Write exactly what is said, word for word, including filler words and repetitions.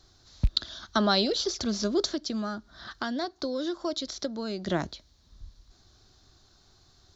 А мою сестру зовут Фатима, она тоже хочет с тобой играть.